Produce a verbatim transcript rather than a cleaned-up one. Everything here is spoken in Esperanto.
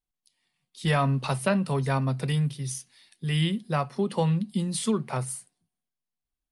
Kiam pasanto jam trinkis, li la puton insultas.